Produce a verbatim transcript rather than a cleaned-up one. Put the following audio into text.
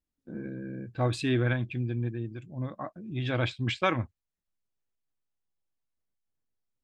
E, Tavsiyeyi veren kimdir, ne değildir? Onu a- iyice araştırmışlar mı?